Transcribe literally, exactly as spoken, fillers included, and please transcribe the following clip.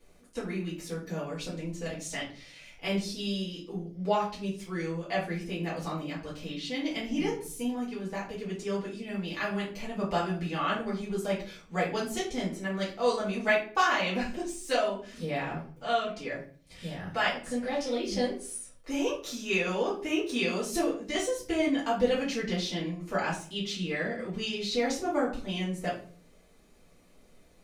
three weeks ago or something to that extent. And he walked me through everything that was on the application. And he didn't seem like it was that big of a deal. But you know me, I went kind of above and beyond where he was like, write one sentence. And I'm like, oh, let me write five. So, yeah. Oh, dear. Yeah. But congratulations. Thank you. Thank you. So this has been a bit of a tradition for us each year. We share some of our plans that